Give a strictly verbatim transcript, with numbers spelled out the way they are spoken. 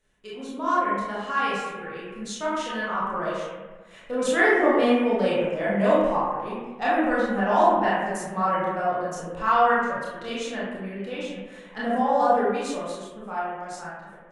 It was modern to the highest degree, construction and operation. There was very little manual labor there, no poverty. Every person had all the benefits of modern developments in power, transportation, and communication, and of all other resources provided by scientific